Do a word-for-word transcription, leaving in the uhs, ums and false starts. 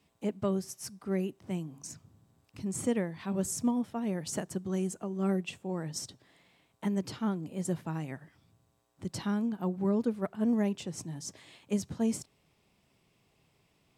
It boasts great things. Consider how a small fire sets ablaze a large forest, and the tongue is a fire. The tongue, a world of unrighteousness, is placed